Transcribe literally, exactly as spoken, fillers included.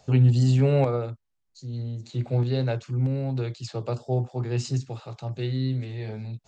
sur une vision euh, qui, qui convienne à tout le monde, qui soit pas trop progressiste pour certains pays, mais euh, non